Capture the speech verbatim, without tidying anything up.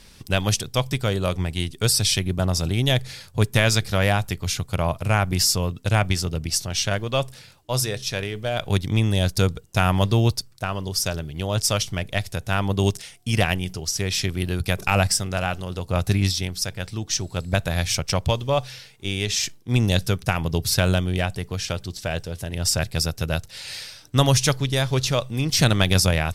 De most taktikailag meg így összességében az a lényeg, hogy te ezekre a játékosokra rábízod, rábízod a biztonságodat, azért cserébe, hogy minél több támadót, támadó szellemi nyolcast, meg ekte támadót, irányító szélsővédőket, Alexander Arnoldokat, Reece Jameseket, Luke Shaw-kat betehess a csapatba, és minél több támadóbb szellemű játékossal tud feltölteni a szerkezetedet. Na most csak ugye, hogyha nincsen meg ez a játék,